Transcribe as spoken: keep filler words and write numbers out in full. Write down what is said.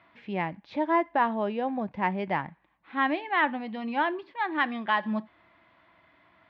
فیان چقدر بهائی‌ها متحدن. همه مردم دنیا هم میتونن همینقدر مت...